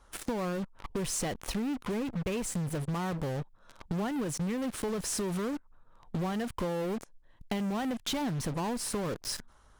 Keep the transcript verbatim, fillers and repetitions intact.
four were set three great basins of marble. One was nearly full of silver, one of gold, and one of gems of all sorts.